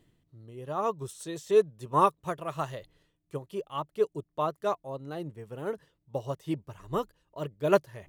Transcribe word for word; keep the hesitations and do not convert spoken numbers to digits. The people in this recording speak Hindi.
मेरा गुस्से से दिमाग फट रहा है क्योंकि आपके उत्पाद का ऑनलाइन विवरण बहुत ही भ्रामक और गलत है।